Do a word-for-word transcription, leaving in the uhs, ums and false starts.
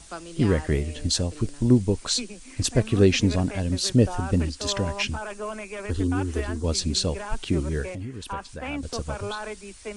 He recreated himself with blue books, and speculations on Adam Smith had been his distraction. But he knew that he was himself peculiar, and he respected the habits of others.